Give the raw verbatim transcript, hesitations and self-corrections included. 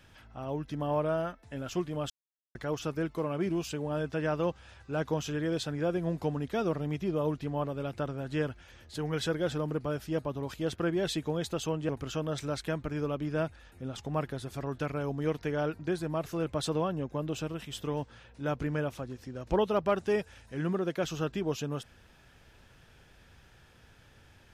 a última hora en las últimas a causa del coronavirus, según ha detallado la Consellería de Sanidad en un comunicado remitido a última hora de la tarde de ayer. Según el Sergas, el hombre padecía patologías previas y con estas son ya personas las que han perdido la vida en las comarcas de Ferrolterra, Eume y Ortegal desde marzo del pasado año, cuando se registró la primera fallecida. Por otra parte, el número de casos activos en nuestra